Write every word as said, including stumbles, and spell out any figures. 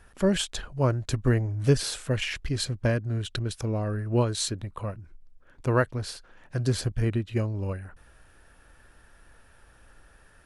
First one to bring this fresh piece of bad news to Mister Lowry was Sidney Carton, the reckless and dissipated young lawyer.